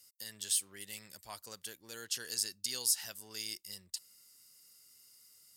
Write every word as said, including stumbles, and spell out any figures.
in just reading apocalyptic literature is it deals heavily in